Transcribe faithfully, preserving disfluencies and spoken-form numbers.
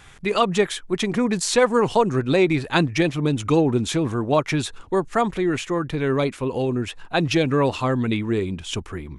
The objects, which included several hundred ladies' and gentlemen's gold and silver watches, were promptly restored to their rightful owners, and general harmony reigned supreme.